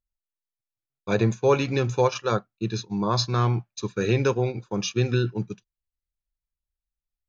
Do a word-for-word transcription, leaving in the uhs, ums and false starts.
Bei dem vorliegenden Vorschlag geht es um Maßnahmen zur Verhinderung von Schwindel und Betrug.